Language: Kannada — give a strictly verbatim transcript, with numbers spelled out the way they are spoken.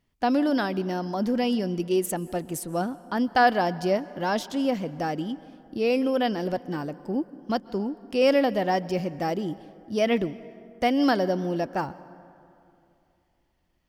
ತಮಿಳುನಾಡಿನ ಮಧುರೈಯೊಂದಿಗೆ ಸಂಪರ್ಕಿಸುವ ಅಂತಾರಾಜ್ಯ ರಾಷ್ಟ್ರೀಯ ಹೆದ್ದಾರಿ ಏಳುನೂರ ನಲವತ್ತ್ನಾಲ್ಕು ಮತ್ತು ಕೇರಳದ ರಾಜ್ಯ ಹೆದ್ದಾರಿ ಎರಡು ತೆನ್ಮಲದ ಮೂಲಕ